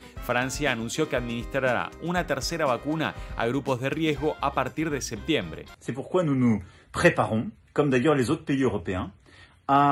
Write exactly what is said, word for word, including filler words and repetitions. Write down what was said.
Francia anunció que administrará una tercera vacuna a grupos de riesgo a partir de septiembre. C'est pourquoi nous nous préparons, comme d'ailleurs les autres pays européens,